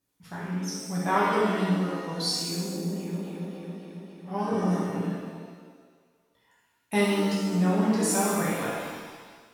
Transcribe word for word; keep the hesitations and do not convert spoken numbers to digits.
Friends, without the women who are close to you, all alone, and no one to celebrate with.